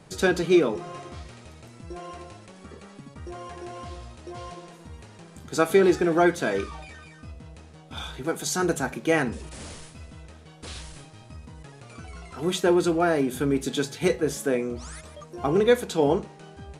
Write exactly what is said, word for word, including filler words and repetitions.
Turn to heel. Because I feel he's going to rotate. Oh, he went for Sand Attack again. I wish there was a way for me to just hit this thing. I'm going to go for Taunt.